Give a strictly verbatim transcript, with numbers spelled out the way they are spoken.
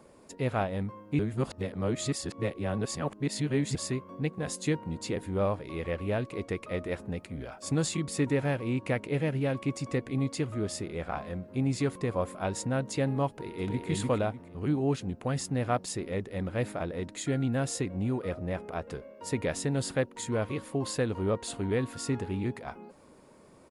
R A M, over de moeses de Janus op besureuze, nek nastjup nutievuar e rerialk etek ed ertnek ua. Snosub sederer e kak rerialk etitep inutirvuose R A M, inisiofterov al snad tian morp e elucus rola, ruoj nu point snerap se ed mref al ed xuamina sed nio er nerp ate, sega senosrep xuarir fo sel ruops ruelf sedriuk a.